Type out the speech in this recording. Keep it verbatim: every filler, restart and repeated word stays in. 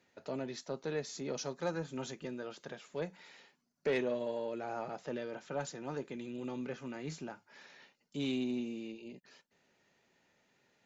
Platón, Aristóteles, sí, o Sócrates, no sé quién de los tres fue, pero la célebre frase, ¿no? De que ningún hombre es una isla. Y